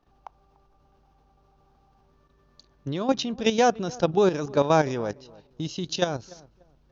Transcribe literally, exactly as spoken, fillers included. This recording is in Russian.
Мне очень приятно с тобой разговаривать и сейчас.